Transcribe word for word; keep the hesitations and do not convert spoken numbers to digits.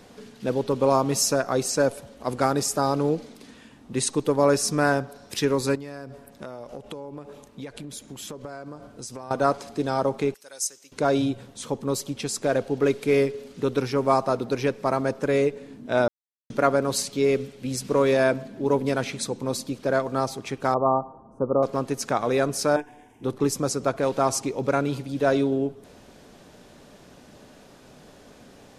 nebo to byla mise I S A F v Afghánistánu. Diskutovali jsme přirozeně o tom, jakým způsobem zvládat ty nároky, které se týkají schopností České republiky dodržovat a dodržet parametry připravenosti, výzbroje, úrovně našich schopností, které od nás očekává Severoatlantická aliance. Dotkli jsme se také otázky obranných výdajů,